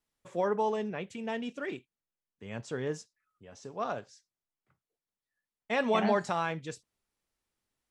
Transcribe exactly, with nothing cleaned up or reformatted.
affordable in nineteen ninety-three? The answer is yes, it was. And one yes. more time, just